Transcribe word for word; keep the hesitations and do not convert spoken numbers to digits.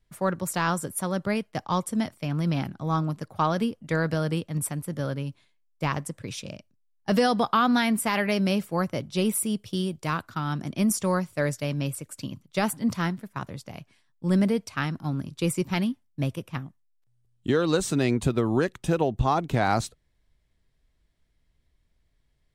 affordable styles that celebrate the ultimate family man, along with the quality, durability, and sensibility dads appreciate. Available online Saturday, May fourth at j c p dot com and in-store Thursday, May sixteenth, just in time for Father's Day. Limited time only. JCPenney, make it count. You're listening to the Rick Tittle Podcast.